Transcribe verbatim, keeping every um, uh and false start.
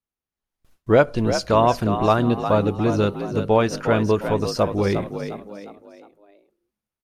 Wrapped in a scarf and blinded by the blizzard, the boy scrambled for the subway.